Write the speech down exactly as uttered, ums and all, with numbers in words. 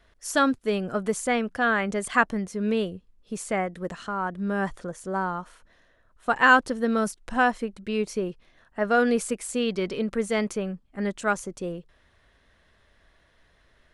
"Something of the same kind has happened to me," he said with a hard, mirthless laugh. "For out of the most perfect beauty I've only succeeded in presenting an atrocity."